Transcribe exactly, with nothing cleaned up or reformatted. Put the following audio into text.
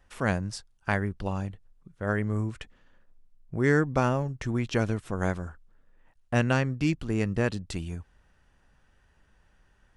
"Friends," I replied, very moved. "We're bound to each other forever, and I'm deeply indebted to you."